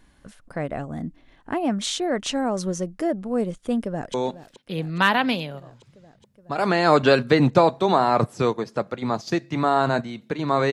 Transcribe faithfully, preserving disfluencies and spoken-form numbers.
cried Ellen. "I am sure Charles was a good boy to think about." E Marameo. Marameo, già il ventotto marzo, questa prima settimana di primavera.